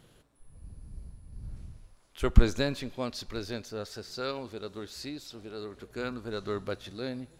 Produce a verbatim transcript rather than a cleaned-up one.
Senhor presidente, encontram-se presentes à sessão o vereador Cícero, o vereador Tucano, o vereador Batilani,